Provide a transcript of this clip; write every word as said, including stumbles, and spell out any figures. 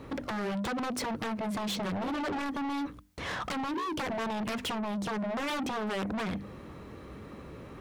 or giving it to an organization that needed it more than me. Or maybe you get money and after a week you have no idea where it went.